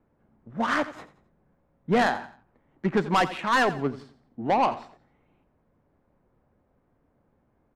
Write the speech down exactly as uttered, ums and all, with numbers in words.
What? Yeah, because my child was lost.